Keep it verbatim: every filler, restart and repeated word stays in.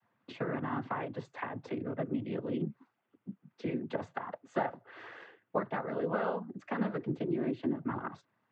sure enough, I just had to immediately do just that. So worked out really well. It's kind of a continuation of my last